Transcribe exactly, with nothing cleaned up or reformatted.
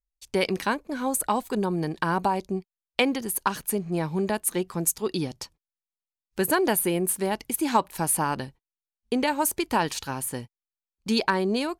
der im Krankenhaus aufgenommenen Arbeiten Ende des achtzehnten Jahrhunderts rekonstruiert. Besonders sehenswert ist die Hauptfassade in der Hospitalstraße, die ein